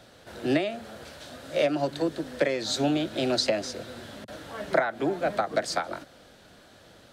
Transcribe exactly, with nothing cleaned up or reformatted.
nem é tudo presume inocência. Praduga tak bersalah.